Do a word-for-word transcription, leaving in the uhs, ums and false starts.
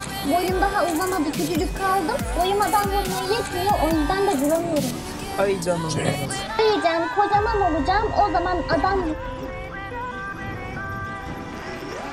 Boyum daha uzamadı, küçücük kaldım. Boyumadan vurmaya yetmiyor, o yüzden de vuramıyorum. Ay canım. Büyüyeceğim, kocaman olacağım, o zaman adam